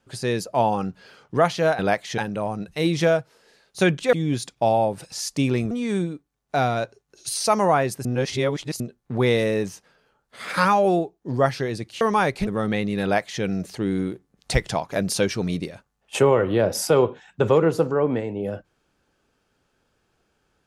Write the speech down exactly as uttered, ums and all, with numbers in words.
focuses on Russia, election, and on Asia. So accused of stealing. Can you uh, summarize this negotiation with how Russia is accused of the Romanian election through TikTok and social media? Sure, yes. So the voters of Romania